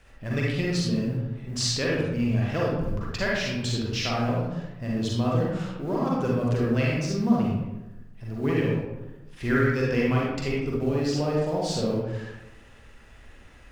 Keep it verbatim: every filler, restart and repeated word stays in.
And the kinsmen, instead of being a help and protection to the child and his mother, robbed them of their lands and money. And the widow, fearing that they might take the boy's life also,